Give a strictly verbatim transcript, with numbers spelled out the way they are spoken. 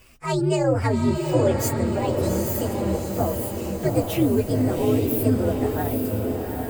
I know how you forged the writing set in the false, but the true within the holy symbol of the heart.